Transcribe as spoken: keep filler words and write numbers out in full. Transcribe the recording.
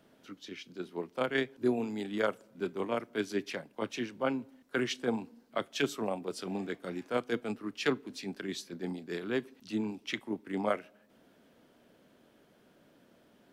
construcție și dezvoltare de un miliard de dolari pe zece ani. Cu acești bani creștem accesul la învățământ de calitate pentru cel puțin trei sute de mii de elevi din ciclu primar